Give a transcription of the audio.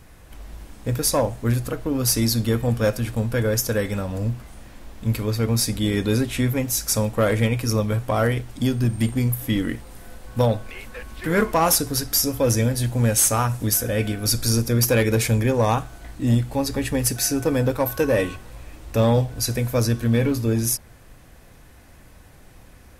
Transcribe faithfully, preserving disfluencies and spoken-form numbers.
E aí pessoal, hoje eu trago para vocês o guia completo de como pegar o easter egg na mão, em que você vai conseguir dois achievements, que são o Cryogenic Slumber Party e o The Big Bang Theory. Bom, o primeiro passo que você precisa fazer antes de começar o easter egg, você precisa ter o easter egg da Shangri-La e consequentemente você precisa também da Call of the Dead. Então você tem que fazer primeiro os dois.